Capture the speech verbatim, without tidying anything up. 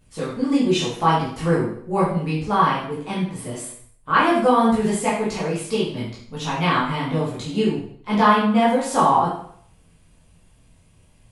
Certainly we shall fight it through, Wharton replied with emphasis. I have gone through the Secretary's statement, which I now hand over to you, and I never saw a